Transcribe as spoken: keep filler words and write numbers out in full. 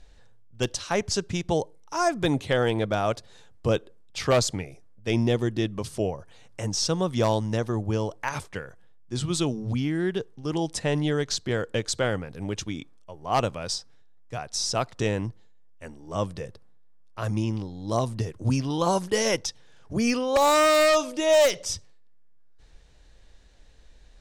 The types of people I've been caring about, but trust me, they never did before. And some of y'all never will after. This was a weird little ten-year exper- experiment in which we, a lot of us, got sucked in and loved it. I mean, loved it. We loved it. We loved it.